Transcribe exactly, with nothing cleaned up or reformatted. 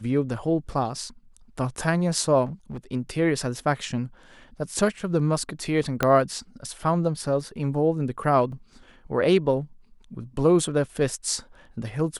view of the whole place, D'Artagnan saw, with interior satisfaction, that such of the musketeers and guards as found themselves involved in the crowd were able, with blows of their fists and the hilts